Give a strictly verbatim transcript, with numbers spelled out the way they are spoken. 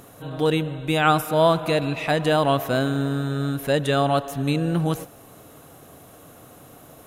اضرب بعصاك الحجر فانفجرت منه